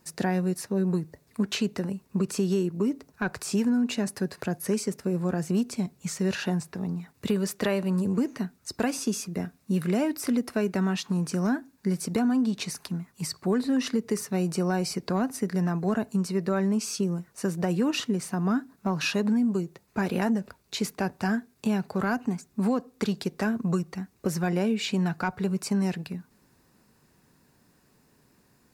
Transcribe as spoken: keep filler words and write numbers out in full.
устраивает свой быт. Учитывай, бытие и быт активно участвуют в процессе твоего развития и совершенствования. При выстраивании быта спроси себя, являются ли твои домашние дела для тебя магическими? Используешь ли ты свои дела и ситуации для набора индивидуальной силы? Создаешь ли сама волшебный быт? Порядок, чистота и аккуратность — вот три кита быта, позволяющие накапливать энергию.